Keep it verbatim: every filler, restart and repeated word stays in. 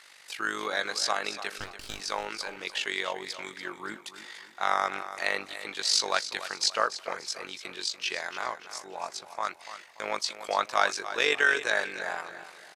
through and assigning different key zones, and make sure you always move your root. Um, and you can just select different start points and you can just jam out. It's lots of fun. And once you quantize it later, then um,